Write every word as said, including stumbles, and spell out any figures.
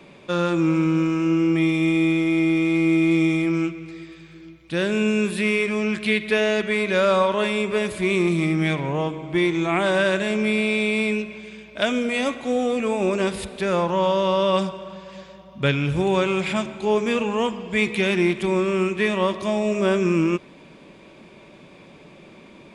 آمين. تنزيل الكتاب لا ريب فيه من رب العالمين. أم يقولون افتراه بل هو الحق من ربك لتنذر قوما